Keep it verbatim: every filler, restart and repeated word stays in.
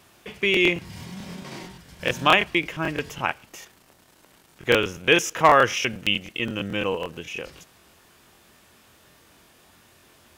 be, it might be kind of tight, because this car should be in the middle of the ship.